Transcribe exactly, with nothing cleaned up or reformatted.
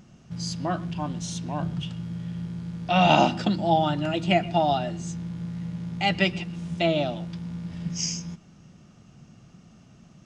Smart Tom is smart. Ugh, come on, and I can't pause. Epic fail.